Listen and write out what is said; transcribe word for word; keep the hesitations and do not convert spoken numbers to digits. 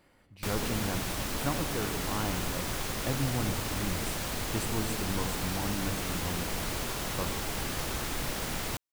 judging them. It's not like they're lying. Like, everyone agrees this was the most monumental moment of